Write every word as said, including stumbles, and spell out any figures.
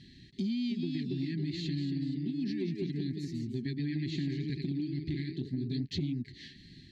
I dowiadujemy się dużo informacji. Dowiadujemy się, że technologia piratów, modem Ching,